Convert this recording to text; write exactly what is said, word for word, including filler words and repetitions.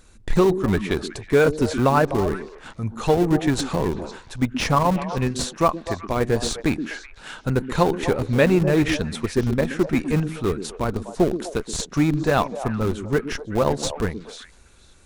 pilgrimages to Goethe's library and Coleridge's home to be charmed and instructed by their speech, and the culture of many nations was immeasurably influenced by the thoughts that streamed out from those rich well springs.